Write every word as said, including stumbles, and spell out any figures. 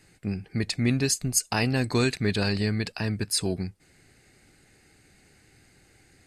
mit mindestens einer Goldmedaille mit einbezogen.